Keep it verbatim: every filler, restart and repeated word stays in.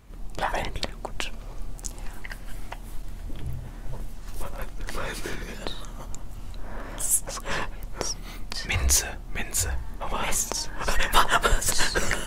Lavendel, gut. Minze, Minze. Was? Was?